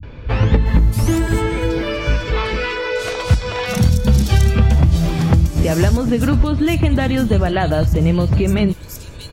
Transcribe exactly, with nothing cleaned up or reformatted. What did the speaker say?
Si hablamos de grupos legendarios de baladas, tenemos que mencionar